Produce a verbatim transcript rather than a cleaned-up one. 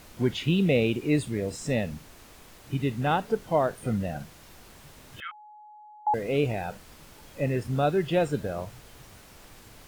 which he made Israel sin. He did not depart from them. Ahab and his mother Jezebel